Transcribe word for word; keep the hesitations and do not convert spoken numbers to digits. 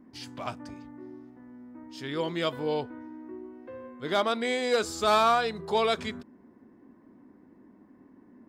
השפעתי. שיום יבוא, וגם אני אסע עם כל הכיתה